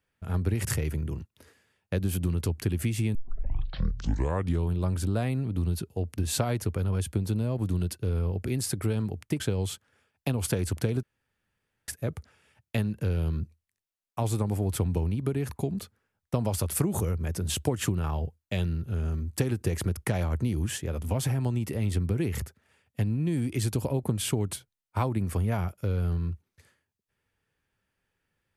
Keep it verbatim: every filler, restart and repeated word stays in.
aan berichtgeving doen. He, dus we doen het op televisie, op de radio in Langs de Lijn. We doen het op de site op N O S punt N L. We doen het uh, op Instagram, op TikTok zelfs. En nog steeds op Teletext-app. En um, als er dan bijvoorbeeld zo'n Boni-bericht komt, dan was dat vroeger met een sportjournaal en um, Teletext met keihard nieuws. Ja, dat was helemaal niet eens een bericht. En nu is het toch ook een soort houding van ja, um,